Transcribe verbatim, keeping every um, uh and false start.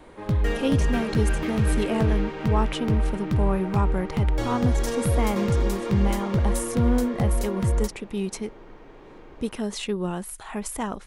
Kate noticed Nancy Ellen watching for the boy Robert had promised to send with mail as soon as it was distributed, because she was herself